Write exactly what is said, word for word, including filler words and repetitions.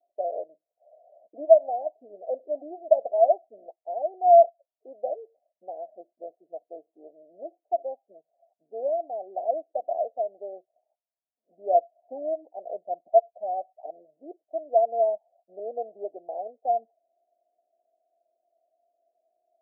bei uns. Lieber Martin und ihr Lieben da draußen, eine Event-Nachricht möchte ich noch durchgeben. Nicht vergessen, wer mal live dabei sein will, via Zoom an unserem Podcast am siebten Januar nehmen wir gemeinsam